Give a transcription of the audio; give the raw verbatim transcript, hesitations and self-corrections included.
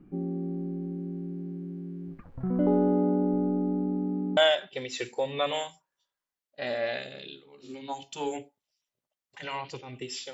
Che mi circondano, eh, lo, lo noto, lo noto tantissimo.